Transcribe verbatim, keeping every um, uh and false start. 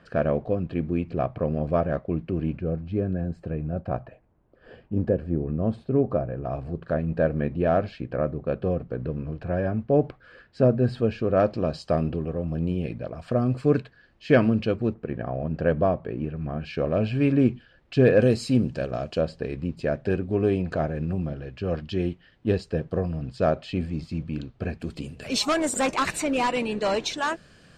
care au contribuit la promovarea culturii georgiene în străinătate. Interviul nostru, care l-a avut ca intermediar și traducător pe domnul Traian Pop, s-a desfășurat la standul României de la Frankfurt și am început prin a o întreba pe Irma Șolașvili ce resimte la această ediție a târgului în care numele Georgiei este pronunțat și vizibil pretutindeni. Ich wohne seit achtzehn Jahren in Deutschland.